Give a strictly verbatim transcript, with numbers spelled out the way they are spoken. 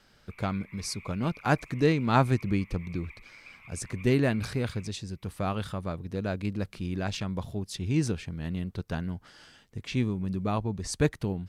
חלקם מסוכנות, עד כדי מוות בהתאבדות. אז כדי להנחיח את זה שזו תופעה רחבה, וכדי להגיד לקהילה שם בחוץ שהיא זו שמעניינת אותנו, תקשיבו, מדובר פה בספקטרום